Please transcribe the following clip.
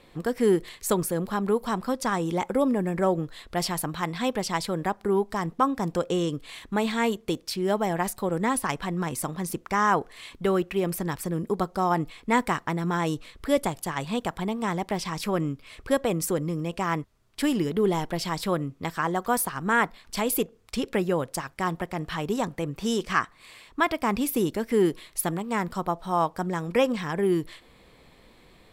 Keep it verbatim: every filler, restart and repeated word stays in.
ก็คือส่งเสริมความรู้ความเข้าใจและร่วมรณรงค์ประชาสัมพันธ์ให้ประชาชนรับรู้การป้องกันตัวเองไม่ให้ติดเชื้อไวรัสโคโรนาสายพันธุ์ใหม่สองพันสิบเก้าโดยเตรียมสนับสนุนอุปกรณ์หน้ากากอนามัยเพื่อแจกจ่ายให้กับพนักงานและประชาชนเพื่อเป็นส่วนหนึ่งในการช่วยเหลือดูแลประชาชนนะคะแล้วก็สามารถใช้สิทธิประโยชน์จากการประกันภัยได้อย่างเต็มที่ค่ะมาตรการที่สี่ก็คือสำนักงานคปภ.กำลังเร่งหารือ